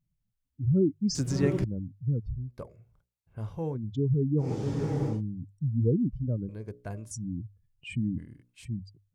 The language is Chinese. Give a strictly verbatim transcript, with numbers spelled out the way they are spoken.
你会一时之间可能没有听懂，然后你就会用你以为你听到的那个单字去去